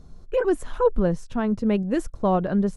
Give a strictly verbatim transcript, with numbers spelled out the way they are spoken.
It was hopeless trying to make this Claude understand